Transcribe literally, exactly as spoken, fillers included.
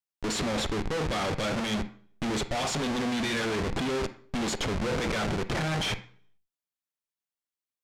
the small school profile, but I mean, he was awesome in the intermediate area of the field. He was terrific after the catch.